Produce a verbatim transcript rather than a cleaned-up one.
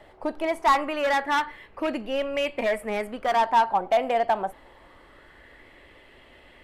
खुद के लिए स्टैंड भी ले रहा था, खुद गेम में तहस नहस भी कर रहा था, कंटेंट दे रहा था,